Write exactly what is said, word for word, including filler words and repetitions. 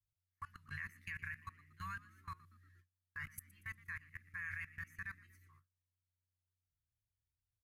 Douglas, quien recomendó a Dafoe a Steven Tyler para reemplazar a Whitford.